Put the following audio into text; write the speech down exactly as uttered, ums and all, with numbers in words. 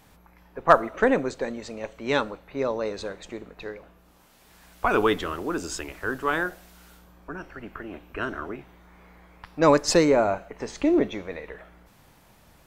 The part we printed was done using F D M with P L A as our extruded material. By the way, John, what is this thing, a hair dryer? We're not three D printing a gun, are we? No, it's a, uh, it's a skin rejuvenator.